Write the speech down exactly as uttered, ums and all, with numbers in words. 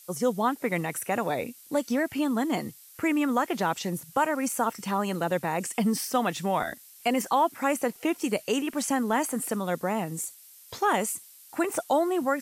you'll want for your next getaway, like European linen, premium luggage options, buttery soft Italian leather bags, and so much more. And is all priced at fifty to eighty percent less than similar brands. Plus, Quince only works